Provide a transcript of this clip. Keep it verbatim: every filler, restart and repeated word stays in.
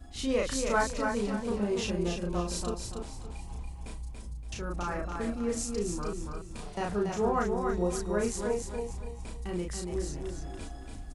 She extracted the information that the Nostalgia by a previous steamer, that her drawing room was graceful and exquisite.